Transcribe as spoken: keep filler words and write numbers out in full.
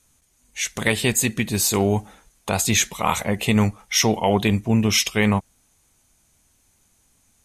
Sprechen Sie bitte so, dass die Spracherkennung schon auch den Bundestrainer